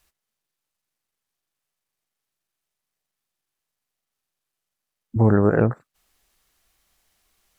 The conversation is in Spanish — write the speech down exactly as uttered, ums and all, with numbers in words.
Volver.